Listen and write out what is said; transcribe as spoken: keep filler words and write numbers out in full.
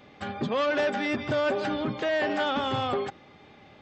छोड़े भी तो छूटे ना।